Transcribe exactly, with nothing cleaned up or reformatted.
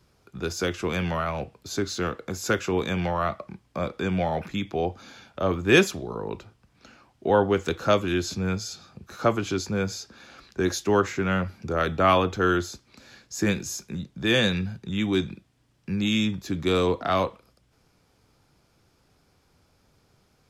the sexual immoral, sexual, sexual immoral, uh, immoral people of this world, or with the covetousness, covetousness, the extortioner, the idolaters, since then you would need to go out